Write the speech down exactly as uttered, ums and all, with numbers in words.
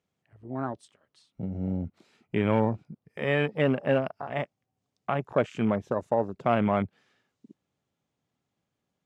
Everyone else starts. Mm-hmm. You know, and and and I I question myself all the time on